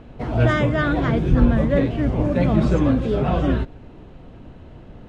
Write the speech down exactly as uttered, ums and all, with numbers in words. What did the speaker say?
在让孩子们认识不同性别制。